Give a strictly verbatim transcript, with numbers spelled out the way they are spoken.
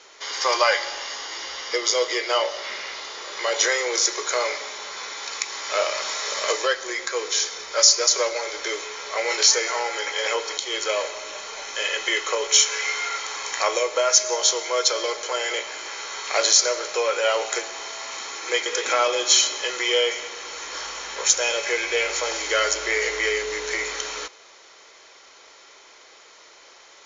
Felt like there was no getting out. My dream was to become uh, a rec league coach. That's that's what I wanted to do. I wanted to stay home and, and help the kids out and, and be a coach. I love basketball so much. I love playing it. I just never thought that I could make it to college, N B A, or stand up here today in front of you guys and be an N B A M V P.